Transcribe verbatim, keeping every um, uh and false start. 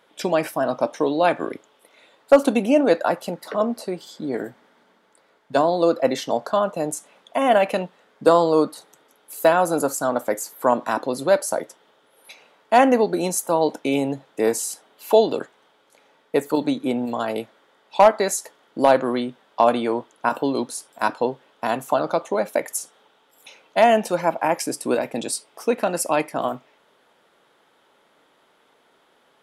to my Final Cut Pro library. Well, to begin with, I can come to here, download additional contents, and I can download thousands of sound effects from Apple's website. And they will be installed in this folder. It will be in my hard disk, library, audio, Apple Loops, Apple, and Final Cut Pro effects. And to have access to it, I can just click on this icon